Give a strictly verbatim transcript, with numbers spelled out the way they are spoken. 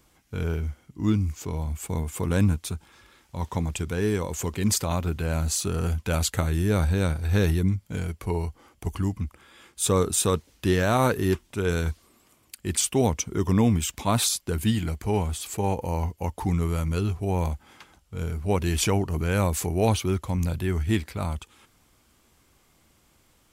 øh, uden for, for, for landet og kommer tilbage og får genstartet deres, øh, deres karriere her, herhjemme øh, på, på klubben. Så, så det er et, øh, et stort økonomisk pres, der hviler på os for at, at kunne være med, hvor, øh, hvor det er sjovt at være, og for vores vedkommende er det jo helt klart.